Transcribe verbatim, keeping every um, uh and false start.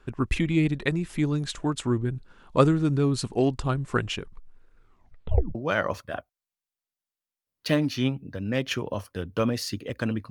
had repudiated any feelings towards Reuben other than those of old-time friendship. Aware of that, changing the nature of the domestic economic